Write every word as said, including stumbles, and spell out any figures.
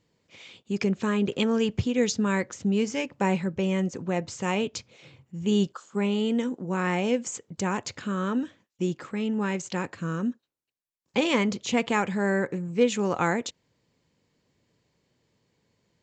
You can find Emily Petersmark's music by her band's website, the crane wives dot com, the crane wives dot com, and check out her visual art